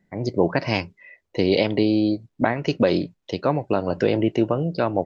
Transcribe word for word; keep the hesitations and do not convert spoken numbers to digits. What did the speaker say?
mảng dịch vụ khách hàng, thì em đi bán thiết bị, thì có một lần là tụi em đi tư vấn cho một